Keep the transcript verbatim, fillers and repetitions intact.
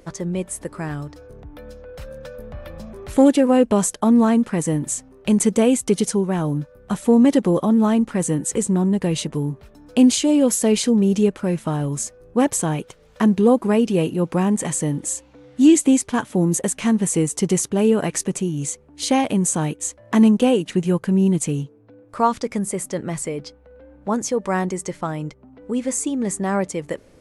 amidst the crowd. Forge a robust online presence. In today's digital realm, a formidable online presence is non-negotiable. Ensure your social media profiles, website, and blog radiate your brand's essence. Use these platforms as canvases to display your expertise, share insights, and engage with your community. Craft a consistent message. Once your brand is defined, weave a seamless narrative that